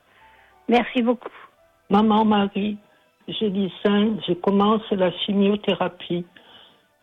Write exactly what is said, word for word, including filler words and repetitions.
Merci beaucoup. Maman Marie, j'ai dit ça, je commence la chimiothérapie.